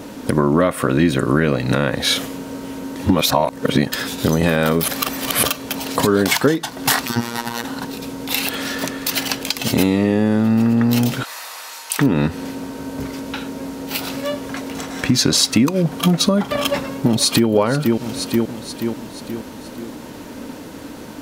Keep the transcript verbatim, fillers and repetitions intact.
They were rougher. These are really nice. Almost hot. Then we have quarter inch grate. And hmm. Piece of steel, looks like. A little steel wire. Steel, steel, steel, steel, steel.